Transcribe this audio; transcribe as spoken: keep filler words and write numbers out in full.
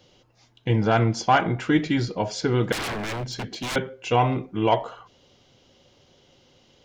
In seinem zweiten Treatise of Civil Government zitiert John Locke